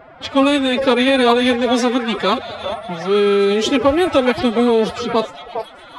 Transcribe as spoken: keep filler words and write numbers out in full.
W kolejnej kariery, ale jednego zawodnika. W, już nie pamiętam, jak to było w przypadku